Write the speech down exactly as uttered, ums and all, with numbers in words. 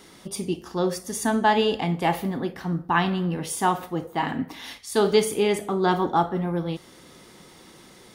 to be close to somebody and definitely combining yourself with them. So this is a level up in a relationship.